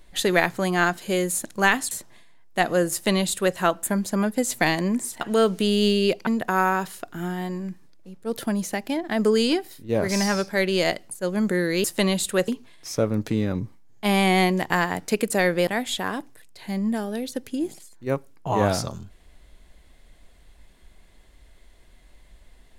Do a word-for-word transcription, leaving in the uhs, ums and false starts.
actually raffling off his last that was finished with help from some of his friends. That will be off on April twenty-second, I believe. Yes. We're going to have a party at Sylvan Brewery. It's finished with seven p.m. And uh, tickets are available at our shop, ten dollars a piece. Yep. Awesome. Yeah.